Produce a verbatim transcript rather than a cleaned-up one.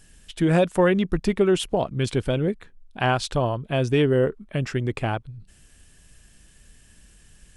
"To head for any particular spot, Mister Fenwick?" asked Tom as they were entering the cabin.